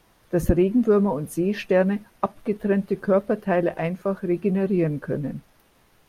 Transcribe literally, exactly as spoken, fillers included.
Dass Regenwürmer und Seesterne abgetrennte Körperteile einfach regenerieren können.